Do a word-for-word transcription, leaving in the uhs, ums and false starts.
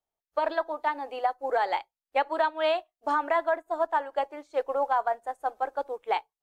पर्लकोटा नदीला पूर आलाय। या पुरामुळे भामरागडसह तालुक्यातील शेकडो गावांचा संपर्क तुटलाय।